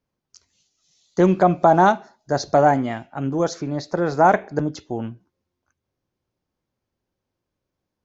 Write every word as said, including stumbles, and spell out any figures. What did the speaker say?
Té un campanar d'espadanya amb dues finestres d'arc de mig punt.